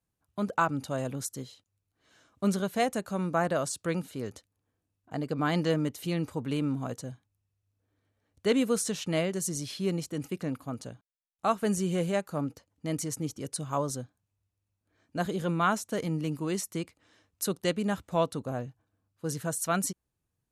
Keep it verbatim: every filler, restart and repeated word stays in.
und abenteuerlustig. Unsere Väter kommen beide aus Springfield, eine Gemeinde mit vielen Problemen heute. Debbie wusste schnell, dass sie sich hier nicht entwickeln konnte. Auch wenn sie hierher kommt, nennt sie es nicht ihr Zuhause. Nach ihrem Master in Linguistik zog Debbie nach Portugal, wo sie fast zwanzig